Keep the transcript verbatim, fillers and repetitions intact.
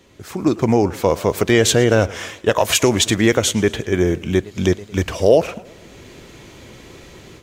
fuldt ud på mål for, for, for det, jeg sagde der. Jeg kan godt forstå, hvis det virker sådan lidt, lidt, lidt, lidt hårdt.